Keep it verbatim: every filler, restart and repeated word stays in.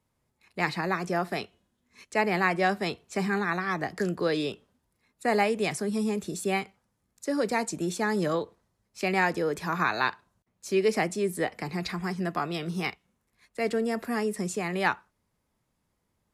两勺辣椒粉，加点辣椒粉，香香辣辣的更过瘾。再来一点松鲜鲜提鲜，最后加几滴香油，馅料就调好了。取一个小剂子擀成长方形的薄面片，在中间铺上一层馅料，